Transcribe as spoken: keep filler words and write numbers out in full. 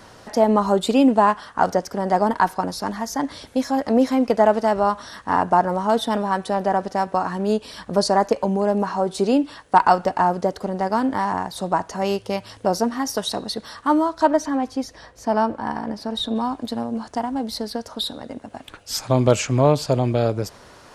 مهاجرین و عودت کنندگان افغانستان هستند. میخواهیم که در رابطه با برنامه هاشون و همچنین در رابطه با همین وزارت امور مهاجرین و عودت کنندگان صحبت هایی که لازم هست داشته باشیم. اما قبل از همه چیز سلام نثار شما جناب محترم و بسیار زیاد خوش آمدین. ببرید. سلام بر شما، سلام به